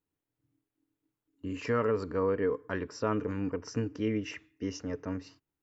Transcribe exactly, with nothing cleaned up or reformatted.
Еще раз говорю, Александр Марцинкевич, песня «Отомстить».